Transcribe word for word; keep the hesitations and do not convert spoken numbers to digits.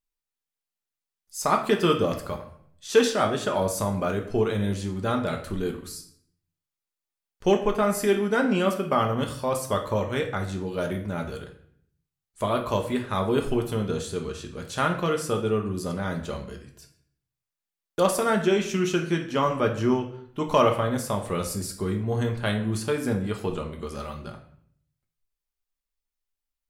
سبکتو دات کام. شش روش آسان برای پر انرژی بودن در طول روز. پرپتانسیل بودن نیاز به برنامه خاص و کارهای عجیب و غریب نداره. فقط کافی هوای خودتون رو داشته باشید و چند کار ساده رو روزانه انجام بدید. داستان از جایی شروع شد که جان و جو، دو کارآفرین سانفرانسیسکویی، مهمترین روزهای زندگی خود را می‌گذراندند.